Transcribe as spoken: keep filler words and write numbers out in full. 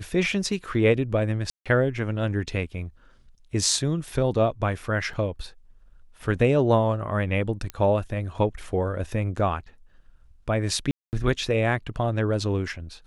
Efficiency created by the miscarriage of an undertaking is soon filled up by fresh hopes, for they alone are enabled to call a thing hoped for a thing got, by the speed with which they act upon their resolutions.